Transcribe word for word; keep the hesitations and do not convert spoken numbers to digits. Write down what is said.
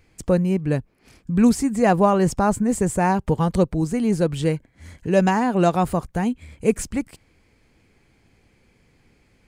disponible. Bloussy dit avoir l'espace nécessaire pour entreposer les objets. Le maire, Laurent Fortin, explique